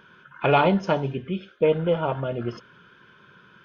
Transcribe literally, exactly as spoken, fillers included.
Allein seine Gedichtbände haben eine besondere